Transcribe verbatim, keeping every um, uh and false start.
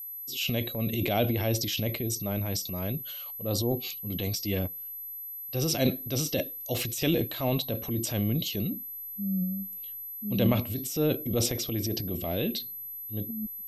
Schnecke und egal wie heiß die Schnecke ist, nein heißt nein oder so. Und du denkst dir, das ist ein, das ist der offizielle Account der Polizei München mhm. und der macht Witze über sexualisierte Gewalt mit